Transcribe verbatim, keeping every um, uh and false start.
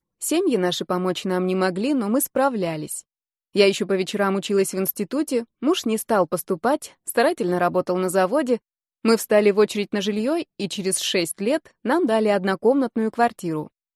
Семьи наши помочь нам не могли, но мы справлялись. Я еще по вечерам училась в институте, муж не стал поступать, старательно работал на заводе. Мы встали в очередь на жилье, и через шесть лет нам дали однокомнатную квартиру.